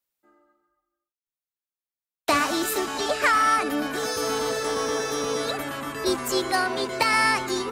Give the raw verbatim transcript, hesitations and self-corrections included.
大好きハニーいちごみたい